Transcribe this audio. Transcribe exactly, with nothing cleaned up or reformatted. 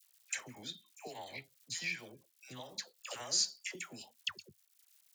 Toulouse, Oran, Dijon, Nantes, Reims et Tours.